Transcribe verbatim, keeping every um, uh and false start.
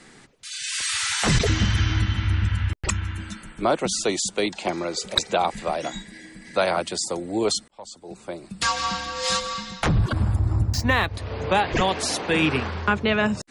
Motorists see speed cameras as Darth Vader. They are just the worst possible thing. Snapped, but not speeding. I've never